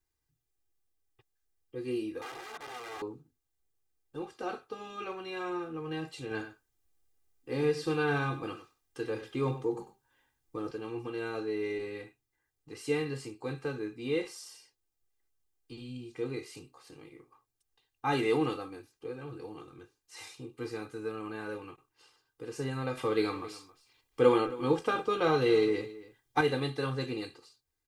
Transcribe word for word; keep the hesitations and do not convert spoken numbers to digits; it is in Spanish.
Lo que he ido. Me gusta harto la moneda, la moneda chilena. Es una, bueno, te lo escribo un poco. Bueno, tenemos moneda de, de cien, de cincuenta, de diez y creo que de cinco, si no me equivoco. Ah, y de uno también. Creo que tenemos de uno también. Sí, impresionante tener una moneda de uno. Pero esa ya no la fabrican más. Pero bueno, me gusta harto la de... Ah, y también tenemos de quinientos.